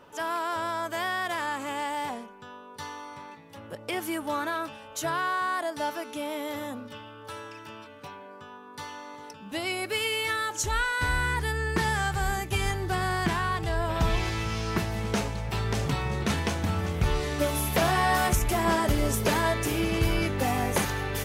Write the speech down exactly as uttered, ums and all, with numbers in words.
all that I had. But if you wanna try to love again, baby, I'll try to love again. But I know the first cut is the deepest.